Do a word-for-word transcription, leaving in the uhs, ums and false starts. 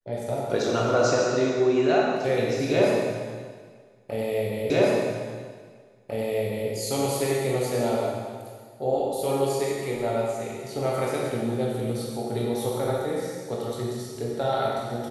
Exacto. Pues una frase atribuida. Sí, sí, Sigue. sí. Eh, Sigue. eh, solo sé que no sé nada. O solo sé que nada sé. Es una frase atribuida al filósofo griego Sócrates, cuatrocientos setenta a quinientos